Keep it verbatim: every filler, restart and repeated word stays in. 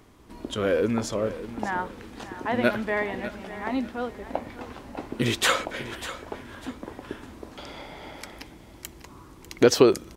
Do I end this hard? No. I think no. I'm very entertaining. I need toilet paper. You need toilet paper. That's what...